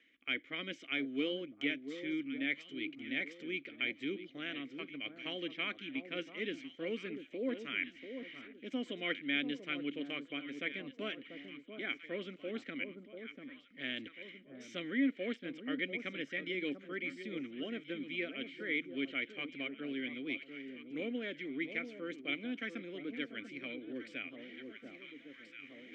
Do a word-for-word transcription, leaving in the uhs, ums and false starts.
I promise I will get to next week. Next week, I do plan on talking about college hockey because it is Frozen Four time. It's also March Madness time, which we'll talk about in a second. But yeah, Frozen Four is coming. And some reinforcements are going to be coming to San Diego pretty soon. One of them via a trade, which I talked about earlier in the week. Normally I do recaps first, but I'm going to try something a little bit different, see how it works out.